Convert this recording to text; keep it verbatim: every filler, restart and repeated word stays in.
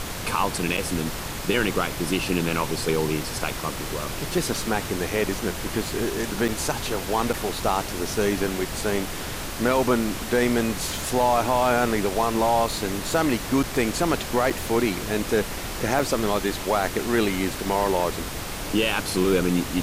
Carlton and Essendon, they're in a great position, and then obviously all the interstate clubs as well. It's just a smack in the head, isn't it? Because it's been such a wonderful start to the season. We've seen Melbourne Demons fly high, only the one loss, and so many good things, so much great footy, and to, to have something like this whack, it really is demoralising. Yeah, absolutely. I mean, you, you